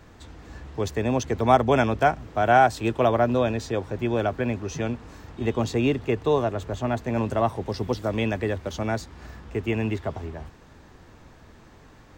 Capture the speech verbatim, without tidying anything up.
pues tenemos que tomar buena nota para seguir colaborando en ese objetivo de la plena inclusión y de conseguir que todas las personas tengan un trabajo, por supuesto también aquellas personas que tienen discapacidad.